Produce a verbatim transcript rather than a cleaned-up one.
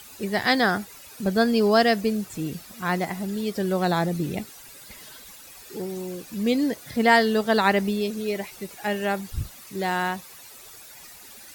إذا أنا بضلني ورا بنتي على أهمية اللغة العربية، ومن خلال اللغة العربية هي رح تتقرب ل